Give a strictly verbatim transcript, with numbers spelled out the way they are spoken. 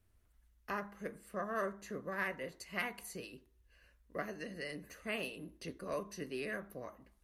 I prefer to ride a taxi rather than train to go to the airport.